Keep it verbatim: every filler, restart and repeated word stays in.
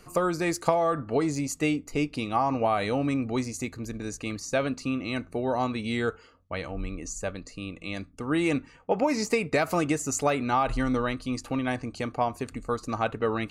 Thursday's card, Boise State taking on Wyoming. Boise State comes into this game seventeen and four on the year. Wyoming is seventeen and three. And while Boise State definitely gets the slight nod here in the rankings, twenty-ninth in KenPom, fifty-first in the hot tip rankings,